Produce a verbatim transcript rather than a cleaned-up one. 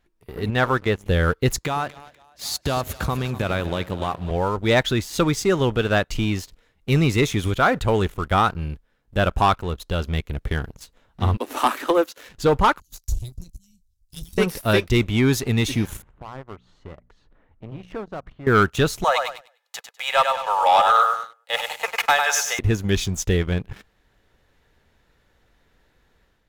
It never gets there. It's got stuff coming that I like a lot more. We actually, so we see a little bit of that teased in these issues, which I had totally forgotten that Apocalypse does make an appearance. Um, Apocalypse? So Apocalypse, I think, uh, debuts in issue five or six. And he shows up here just like to beat up a marauder and kind of state his mission statement.